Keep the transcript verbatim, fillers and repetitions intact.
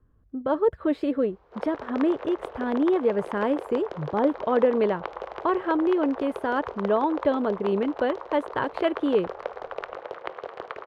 बहुत खुशी हुई जब हमें एक स्थानीय व्यवसाय से बल्क ऑर्डर मिला और हमने उनके साथ लॉन्ग टर्म अग्रीमेंट पर हस्ताक्षर किए।